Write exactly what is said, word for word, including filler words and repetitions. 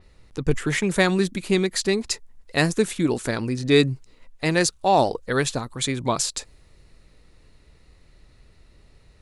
The patrician families became extinct, as the feudal families did, and as all aristocracies must.